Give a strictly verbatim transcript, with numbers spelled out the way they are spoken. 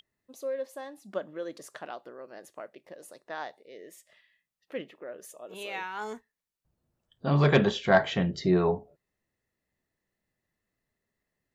sort of sense, but really just cut out the romance part because like that is pretty gross, honestly. Yeah. Sounds like a distraction too.